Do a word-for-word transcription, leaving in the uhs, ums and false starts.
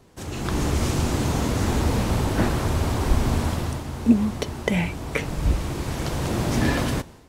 Old deck.